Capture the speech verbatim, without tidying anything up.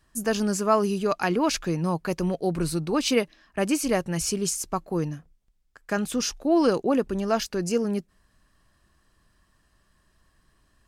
Даже называл ее Алёшкой, но к этому образу дочери родители относились спокойно. К концу школы Оля поняла, что дело не